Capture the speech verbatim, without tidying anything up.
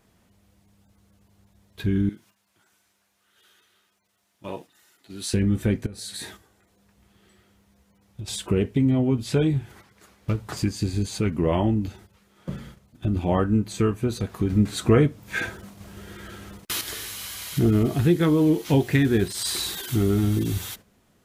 to, well, to the same effect as, as scraping, I would say. But since this is a ground and hardened surface, I couldn't scrape. Uh, I think I will okay this. Uh,